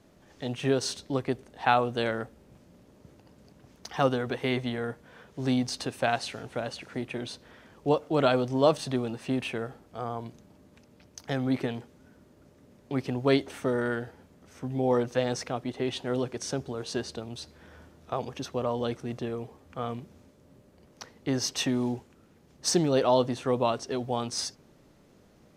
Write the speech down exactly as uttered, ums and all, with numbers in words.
and just look at how their how their behavior leads to faster and faster creatures. What what I would love to do in the future, um, and we can we can wait for for more advanced computation or look at simpler systems, um, which is what I'll likely do, um, is to simulate all of these robots at once